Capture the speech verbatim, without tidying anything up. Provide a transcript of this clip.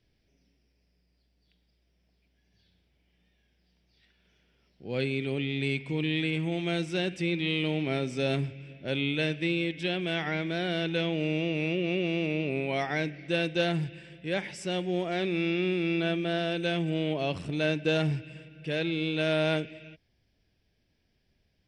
ويل لكل همزة لمزة الذي جمع مالا وعدده يحسب أن ماله أخلده كلا